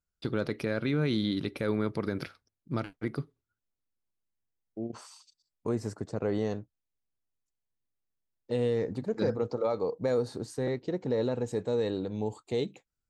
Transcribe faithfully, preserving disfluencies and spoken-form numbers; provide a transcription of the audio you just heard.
Chocolate queda arriba y le queda húmedo por dentro. Más rico. Uf, uy, se escucha re bien. Eh, yo creo que de pronto lo hago. Veo, ¿usted quiere que le dé la receta del mug cake?